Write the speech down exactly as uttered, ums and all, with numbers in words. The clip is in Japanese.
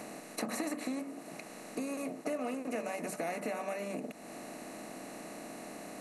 直接聞いてもいいんじゃないですか。相手はあまり